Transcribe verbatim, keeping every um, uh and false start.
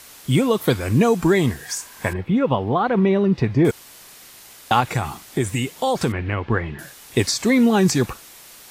You look for the no-brainers, and if you have a lot of mailing to do, Indeed dot com is the ultimate no-brainer. It streamlines your